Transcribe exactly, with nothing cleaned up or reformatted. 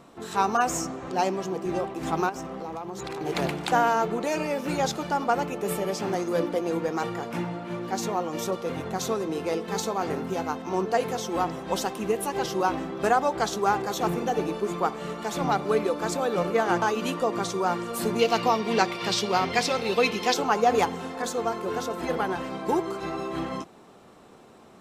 Jamás la hemos metido y jamás la vamos a meter. Eta gure herri askotan badakite zer esan nahi duen P N V markak. Caso Alonsotegi, caso de Miguel, caso Valenciaga, Montai kasua, Osakidetza kasua, Bravo kasua, caso Hacienda de Gipuzkoa, caso Marguello, caso Elorriaga, Iriko kasua, Zubietako Angulak kasua, caso Rigoiti, caso Mallaria, caso Bakio, caso Zierbana, guk